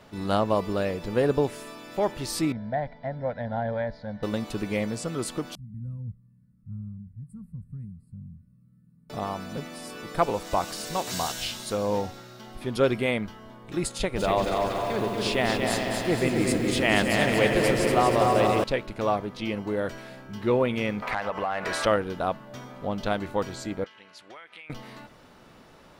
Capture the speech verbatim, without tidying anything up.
Lava Blade, available for P C, Mac, Android and iOS, and the link to the game is in the description below. Um, it's not for free, so... Um, it's a couple of bucks, not much, so if you enjoy the game, at least check it out, give it a chance, give indies a chance. Anyway, this is Lava Blade, a tactical R P G, and we're going in kinda blind. I started it up one time before to see if everything's working.